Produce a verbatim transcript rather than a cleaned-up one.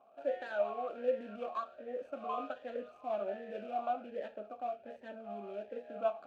Aku tahu ini bibir aku sebelum pakai lip serum, jadi emang bibir aku tuh kayak kusam gini, terus juga